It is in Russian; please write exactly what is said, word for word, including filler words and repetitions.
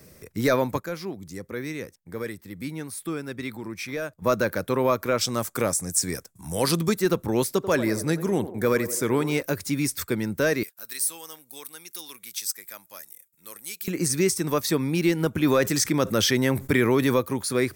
«Я вам покажу, где проверять», — говорит Рябинин, стоя на берегу ручья, вода которого окрашена в красный цвет. «Может быть, это просто полезный грунт», — говорит с иронией активист в комментарии, адресованном горно-металлургической компании. Норникель известен во всем мире наплевательским отношением к природе вокруг своих